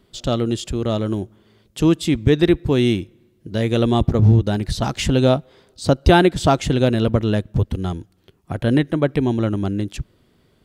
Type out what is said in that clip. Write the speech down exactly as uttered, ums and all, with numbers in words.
కష్టాలు నిష్ఠూరాలను చూచి బెదిరిపోయి దయగల మా ప్రభువు దానికి సాక్షులుగా సత్యానికి సాక్షులుగా నిలబడలేకపోతున్నాం. వాటన్నిటిని బట్టి మమ్మల్ని మన్నించు.